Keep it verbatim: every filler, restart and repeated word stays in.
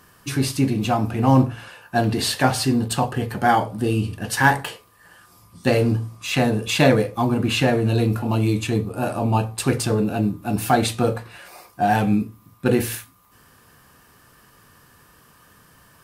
interested in jumping on and discussing the topic about the attack, then share share it. I'm going to be sharing the link on my YouTube, uh, on my Twitter and, and, and Facebook. Um, but if